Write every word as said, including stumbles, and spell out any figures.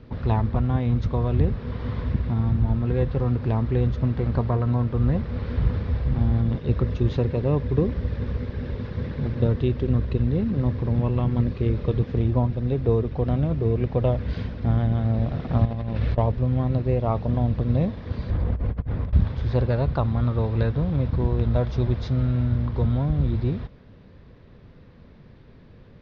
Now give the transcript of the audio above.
Clamp అన్నా వేయించుకోవాలి. మామూలుగా అయితే రెండు క్లాంపులు వేయించుకుంటే ఇంకా బలంగా ఉంటుంది. ఇక్కడ చూసారు కదా, ఇప్పుడు ఇప్పుడు అటు ఇటు నొక్కింది. నొక్కడం వల్ల మనకి కొద్దిగా ఫ్రీగా ఉంటుంది. డోర్ కూడా డోర్లు కూడా ప్రాబ్లం అనేది రాకుండా ఉంటుంది. చూసారు కదా, కమ్మని రోగలేదు. మీకు ఇందాక చూపించిన గుమ్మం ఇది.